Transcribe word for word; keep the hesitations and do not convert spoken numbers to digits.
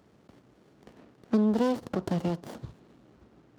Андрей Путорец.